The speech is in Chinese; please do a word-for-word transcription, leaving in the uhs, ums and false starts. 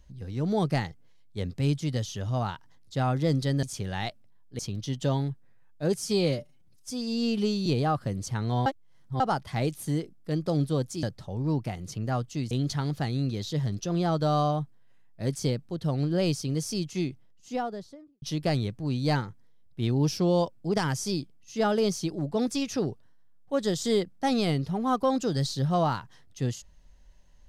有幽默感，演悲剧的时候啊，就要认真的起来，情之中，而且记忆力也要很强哦，要把台词跟动作记得投入感情到剧情，临场反应也是很重要的哦。而且不同类型的戏剧需要的身体质感也不一样，比如说武打戏需要练习武功基础，或者是扮演童话公主的时候啊，就